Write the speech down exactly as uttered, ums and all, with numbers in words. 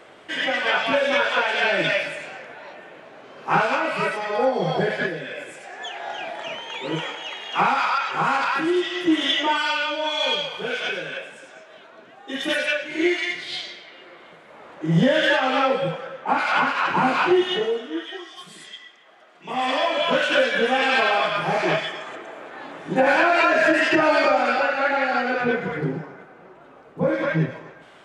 Alafu maono pepe. Ah, atiti maono pepe. It's a glitch. Yema love. Ah, atiti maono pepe drama. Nada se cambia, nada se cambia. Por quê?